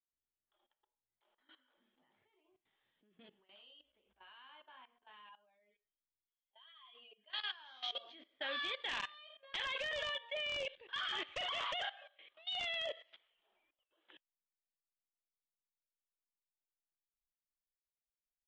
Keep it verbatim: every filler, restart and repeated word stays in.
That's fitting. Wait, say bye-bye, flowers. There you go. She just so did that. And I got it on tape. Yes!